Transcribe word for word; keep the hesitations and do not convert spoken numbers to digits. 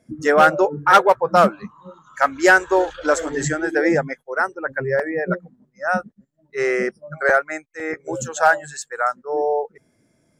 llevando agua potable, cambiando las condiciones de vida, mejorando la calidad de vida de la comunidad. Eh, realmente muchos años esperando